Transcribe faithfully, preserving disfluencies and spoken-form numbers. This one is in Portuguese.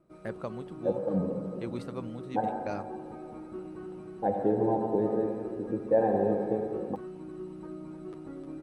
Época muito boa. Eu gostava muito de brincar. Mas teve uma coisa que, sinceramente,